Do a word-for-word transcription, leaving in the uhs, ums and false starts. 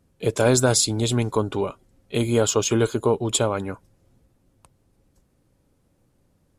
Eta ez da sinesmen kontua, egia soziologiko hutsa baino.